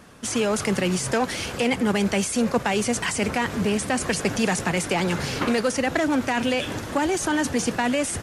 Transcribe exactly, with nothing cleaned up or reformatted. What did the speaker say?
C E Os que entrevistó en noventa y cinco países acerca de estas perspectivas para este año. Y me gustaría preguntarle cuáles son las principales